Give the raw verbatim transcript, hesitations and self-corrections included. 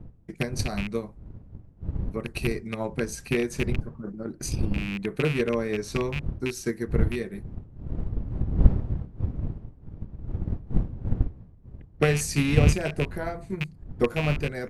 Pensando, porque no, pues que ser incapaz de hablar- Sí, yo prefiero eso. ¿Usted qué prefiere? Pues sí, o sea, toca, toca mantener